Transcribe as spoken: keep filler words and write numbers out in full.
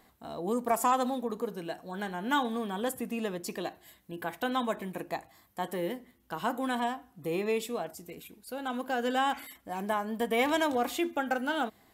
ஒரு பிரசாதமும் கொடுக்கறது இல்லை, உன்னை நன்னா ஒன்றும் நல்ல ஸ்திதியில் வச்சுக்கல, நீ கஷ்டம்தான் பட்டுருக்க. தத்து கஹ குணக தேவேஷு அர்ச்சிதேஷு. ஸோ நமக்கு அதில் அந்த அந்த தேவனை வர்ஷிப் பண்ணுறதுனால